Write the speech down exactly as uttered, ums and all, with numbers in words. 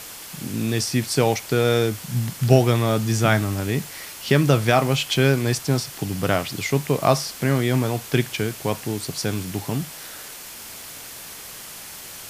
не си все още бога на дизайна, нали? Хем да вярваш, че наистина се подобряваш. Защото аз, примерно, имам едно трикче, когато съвсем сдухам.